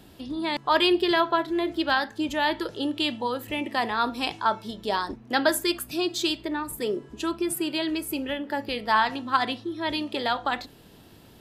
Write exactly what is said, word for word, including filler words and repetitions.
नहीं है। और इनके लव पार्टनर की बात की जाए तो इनके बॉयफ्रेंड का नाम है अभिज्ञान। नंबर सिक्स है चेतना सिंह, जो कि सीरियल में सिमरन का किरदार निभा रही है। इनके लव पार्टनर